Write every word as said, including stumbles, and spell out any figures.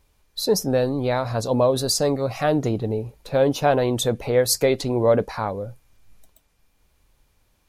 Since then, Yao has almost single-handedly turned China into a pair skating world power.